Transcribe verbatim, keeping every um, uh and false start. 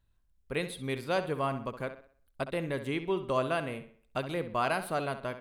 Prince Mirza ਜਵਾਨ Bakht ਅਤੇ ਨਜੀਬ ਉਲ ਦੌਲਾ ਨੇ ਅਗਲੇ ਬਾਰਾਂ ਸਾਲਾਂ ਤੱਕ